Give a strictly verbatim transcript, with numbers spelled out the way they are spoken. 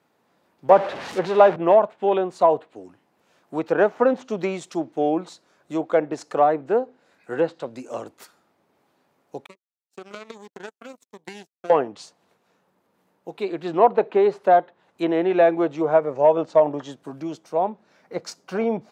But it is like North Pole and South Pole. With reference to these two poles, you can describe the rest of the earth. Okay. Similarly, with reference to these points, okay, it is not the case that in any language you have a vowel sound which is produced from extreme